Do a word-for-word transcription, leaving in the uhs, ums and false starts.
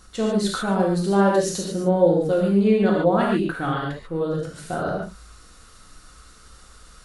Johnny's cry was loudest of them all, though he knew not why he cried, poor little fellow.